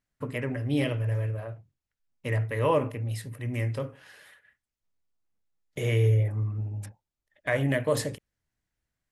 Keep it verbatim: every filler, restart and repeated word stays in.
porque era una mierda, la verdad. Era peor que mi sufrimiento. Eh, Hay una cosa que